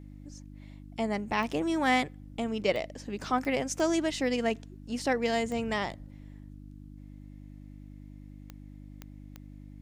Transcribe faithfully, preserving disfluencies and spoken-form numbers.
And then back in we went, and we did it. So we conquered it, and slowly but surely, like, you start realizing that